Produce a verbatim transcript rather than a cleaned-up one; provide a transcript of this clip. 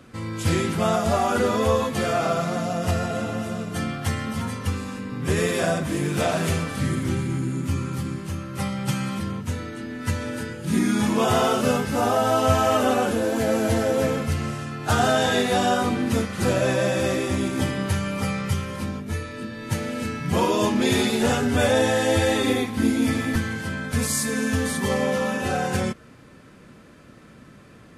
Change my heart, oh God. May I be like you. You are the potter, I am the clay. Mold me and make me. This is what